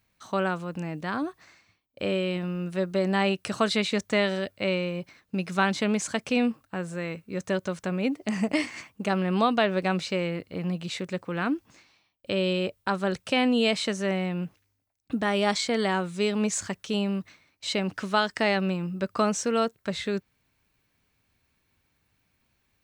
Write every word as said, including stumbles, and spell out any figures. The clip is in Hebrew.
יכול לעבוד נהדר. ובעיניי, ככל שיש יותר מגוון של משחקים, אז יותר טוב תמיד, גם למובייל וגם שנגישות לכולם. אבל כן יש איזו בעיה של להעביר משחקים שהם כבר קיימים בקונסולות, פשוט